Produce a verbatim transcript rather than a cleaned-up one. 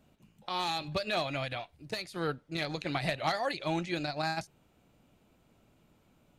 Um, but no, no, I don't. Thanks for you know looking in my head. I already owned you in that last.